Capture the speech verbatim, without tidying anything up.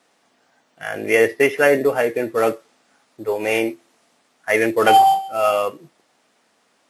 and we are specialized into high pain product domain, high pain product uh,